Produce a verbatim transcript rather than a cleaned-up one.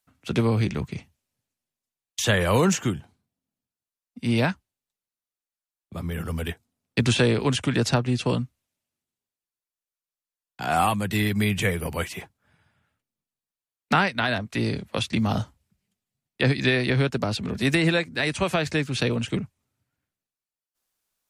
Så det var jo helt okay. Sagde jeg undskyld? Ja. Hvad mener du med det? Ja, du sagde undskyld, jeg tabte lige tråden. Ja, men det mente jeg ikke oprigtigt. Nej, nej, nej, det er også lige meget. Jeg, det, jeg hørte det bare som det. Det er heller ikke, nej, jeg tror faktisk ikke, du sagde undskyld.